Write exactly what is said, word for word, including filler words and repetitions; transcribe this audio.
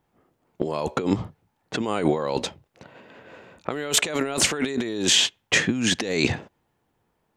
Welcome to my world. I'm your host, Kevin Rutherford. It is Tuesday,